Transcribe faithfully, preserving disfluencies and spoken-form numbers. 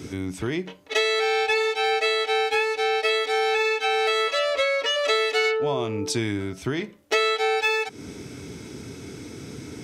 two, three. One, two, three.